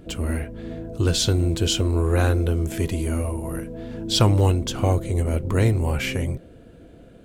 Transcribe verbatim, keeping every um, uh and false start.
or listen to some random video or someone talking about brainwashing,